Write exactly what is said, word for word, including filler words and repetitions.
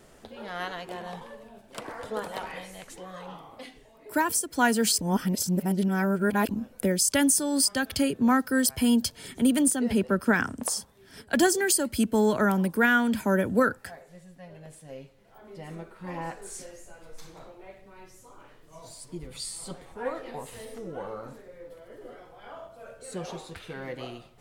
Hang on, I gotta plot out my next line. Craft supplies are There's stencils, duct tape, markers, paint, and even some paper crowns. A dozen or so people are on the ground, hard at work. All right, this is what I'm going to say. Democrats either support or for Social Security